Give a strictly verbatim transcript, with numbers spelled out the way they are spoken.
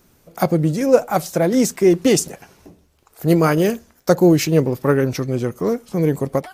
А победила австралийская песня. Внимание! Такого еще не было в программе «Черное зеркало» с Андреем Курпатовым.